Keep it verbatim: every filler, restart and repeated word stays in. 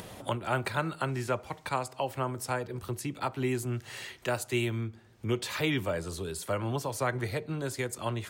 Und man kann an dieser Podcast-Aufnahmezeit im Prinzip ablesen, dass dem nur teilweise so ist. Weil man muss auch sagen, wir hätten es jetzt auch nicht